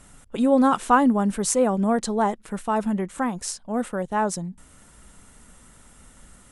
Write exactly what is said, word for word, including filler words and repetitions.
But you will not find one for sale nor to let for five hundred francs, or for a thousand.